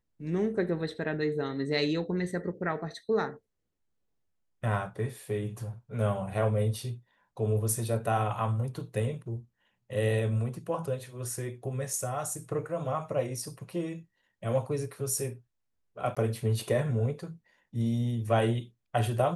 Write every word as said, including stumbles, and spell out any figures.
Nunca que eu vou esperar dois anos. E aí eu comecei a procurar o particular. Ah, perfeito. Não, realmente, como você já está há muito tempo, é muito importante você começar a se programar para isso, porque é uma coisa que você aparentemente quer muito e vai ajudar